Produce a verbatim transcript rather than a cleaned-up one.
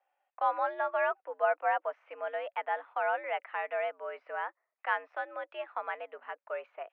কমলনগৰক পূবৰ পৰা পশ্চিমলৈ এডাল সৰল ৰেখাৰ দৰে বৈ যোৱা কাঞ্চনমতীয়ে সমানে দুভাগ কৰিছে।